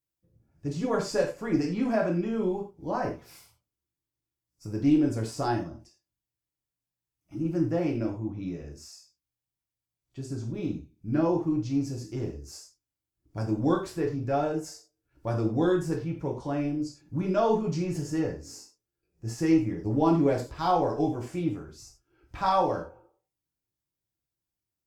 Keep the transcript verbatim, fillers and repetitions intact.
that you are set free, that you have a new life. So the demons are silent. And even they know who he is. Just as we know who Jesus is. By the works that he does, by the words that he proclaims, we know who Jesus is. The Savior, the one who has power over fevers, power